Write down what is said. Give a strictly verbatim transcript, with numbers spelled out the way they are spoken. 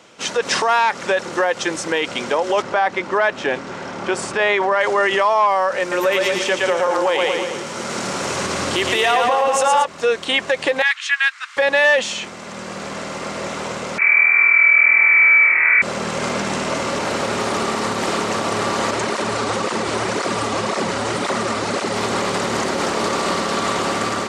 The track that Gretchen's making. Don't look back at Gretchen. Just stay right where you are in relationship to her weight. Keep the elbows up to keep the connection at the finish.